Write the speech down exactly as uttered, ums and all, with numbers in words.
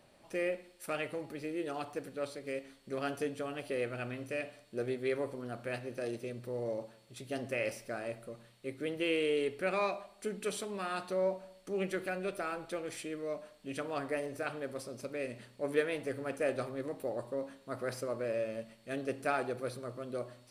fare i compiti di notte piuttosto che durante il giorno, che veramente la vivevo come una perdita di tempo gigantesca, ecco. E quindi però tutto sommato, pur giocando tanto, riuscivo, diciamo, a organizzarmi abbastanza bene. Ovviamente come te dormivo poco, ma questo vabbè è un dettaglio. Poi insomma, quando